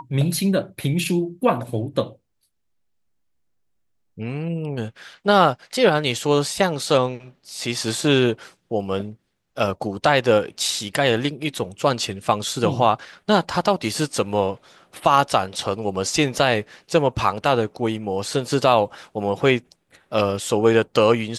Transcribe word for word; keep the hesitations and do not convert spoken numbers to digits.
明清的评书冠侯等。嗯，那既然你说相声其实是我们呃古代的乞丐的另一种赚钱方式的嗯。话，那它到底是怎么发展成我们现在这么庞大的规模，甚至到我们会呃所谓的德云